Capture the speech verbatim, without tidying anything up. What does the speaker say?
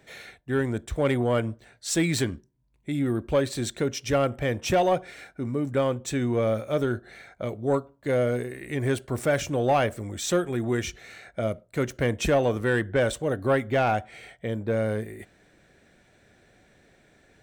during the twenty-one season. He replaced his coach John Pancella, who moved on to uh, other uh, work uh, in his professional life. And we certainly wish uh, Coach Pancella the very best. What a great guy. And uh,